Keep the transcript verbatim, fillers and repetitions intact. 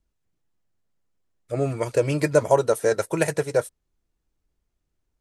هم مهتمين جدا بحوار الدفايات ده، في كل حته في دفا.